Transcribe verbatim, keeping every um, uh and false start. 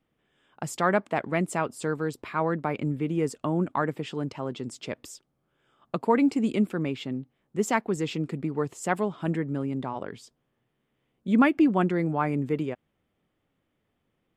a startup that rents out servers powered by NVIDIA's own artificial intelligence chips. According to the information, this acquisition could be worth several hundred million dollars. You might be wondering why NVIDIA